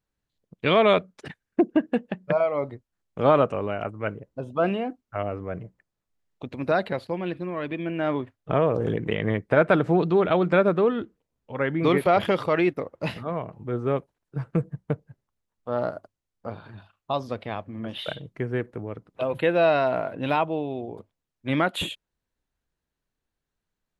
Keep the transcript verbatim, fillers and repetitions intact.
غلط. لا يا راجل. غلط والله، اسبانيا. اسبانيا. اه اسبانيا. كنت متأكد، اصل هما الاتنين قريبين منا قوي. اه يعني الثلاثة اللي فوق دول، اول ثلاثة دول قريبين دول في جدا. اخر خريطة. اه بالظبط. ف آه، حظك يا عم، ماشي. كسبت برضه. لو كده نلعبوا ريماتش.